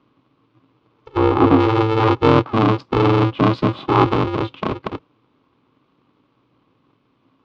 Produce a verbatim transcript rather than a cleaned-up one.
Joseph Slater was Jacob.